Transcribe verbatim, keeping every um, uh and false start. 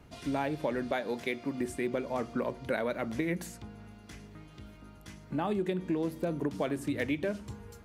apply followed by OK to disable or block driver updates. Now you can close the group policy editor.